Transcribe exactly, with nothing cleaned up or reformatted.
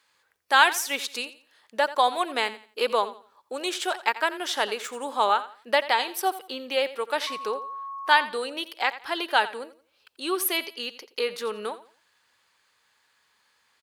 তার সৃষ্টি the common man এবং উনিশশো একান্ন সালে শুরু হওয়া দ্য টাইমস অফ ইন্ডিয়ায় প্রকাশিত তাঁর দৈনিক একফালি কার্টুন ইউ সেড ইট এর জন্য